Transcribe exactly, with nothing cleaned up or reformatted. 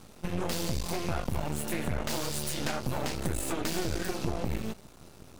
Non qu'on avance, des avances qui n'avancent que sonne le bon.